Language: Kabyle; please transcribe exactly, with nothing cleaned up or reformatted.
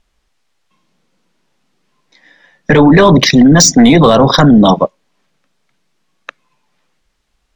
Rewleɣ deg tlemmast n yiḍ ɣer uxxam-nneɣ.